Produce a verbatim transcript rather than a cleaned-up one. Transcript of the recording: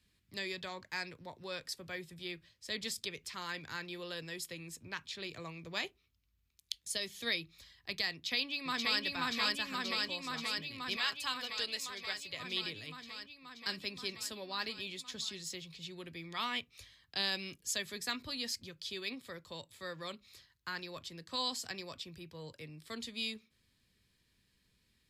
know your dog and what works for both of you. So just give it time and you will learn those things naturally along the way. So three, again, changing my changing mind about how to handle horse training. The amount of times I've done this and regretted it immediately and thinking, Summer, why didn't you just trust your decision because you would have been right? Um, so, for example, you're, you're queuing for a court, for a run and you're watching the course and you're watching people in front of you